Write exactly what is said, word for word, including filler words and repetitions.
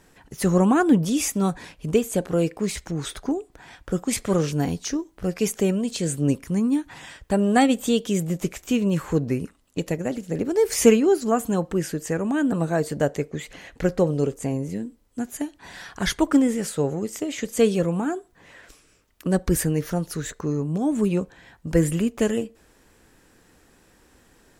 цього роману дійсно йдеться про якусь пустку, про якусь порожнечу, про якесь таємниче зникнення, там навіть є якісь детективні ходи і так далі. І так далі. Вони всерйоз, власне, описують цей роман, намагаються дати якусь притомну рецензію на це, аж поки не з'ясовується, що це є роман, написаний французькою мовою без літери